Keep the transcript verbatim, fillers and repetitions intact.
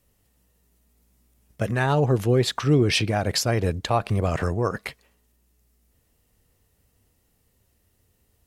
But now her voice grew as she got excited, talking about her work.